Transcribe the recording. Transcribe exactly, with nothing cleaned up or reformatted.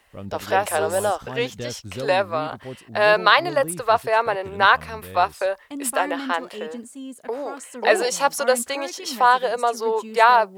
Da fragt keiner mehr nach. Richtig clever. Äh, meine letzte Waffe, ja, meine Nahkampfwaffe, ist eine Hantel. Oh, also ich habe so das Ding, ich, ich fahre immer so, ja,